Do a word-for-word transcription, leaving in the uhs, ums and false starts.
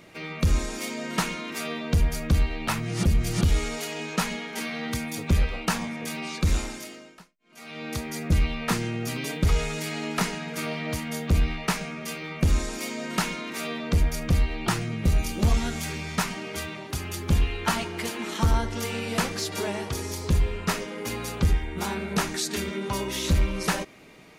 Express my mixed emotions.